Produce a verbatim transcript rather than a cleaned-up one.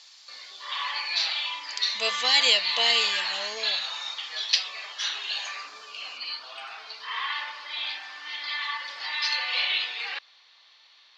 Бавария Байер алло.